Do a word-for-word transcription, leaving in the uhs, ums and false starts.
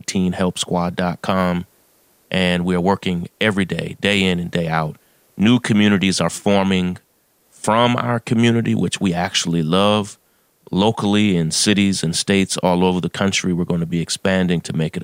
teen help squad dot com. And we're working every day, day in and day out. New communities are forming from our community, which we actually love. Locally in cities and states all over the country, we're going to be expanding to make it